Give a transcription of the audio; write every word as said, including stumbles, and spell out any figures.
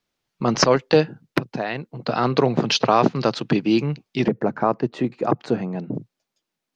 Man sollte Parteien unter Androhung von Strafen dazu bewegen, ihre Plakate zügig abzuhängen.